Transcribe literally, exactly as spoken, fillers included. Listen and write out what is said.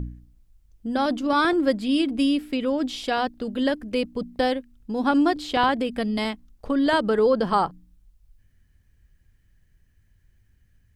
नौजुआन वजीर दी फिरोज शाह तुगलक दे पुत्तर मुहम्मद शाह दे कन्नै खु'ल्ला बरोध हा।